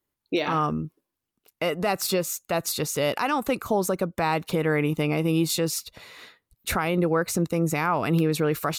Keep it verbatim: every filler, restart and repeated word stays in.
Yeah. Um, that's just that's just it. I don't think Cole's like a bad kid or anything. I think he's just trying to work some things out, and he was really frustrated